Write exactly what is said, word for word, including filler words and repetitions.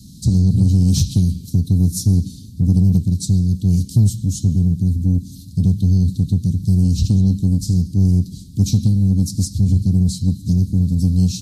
Ty navrhli, že ještě v této věci budeme dopracovat to, jakým způsobem opravdu do toho tyto partnery ještě daleko více zapojit. Počítáme logicky s tím, že tady musí být daleko intenzivnější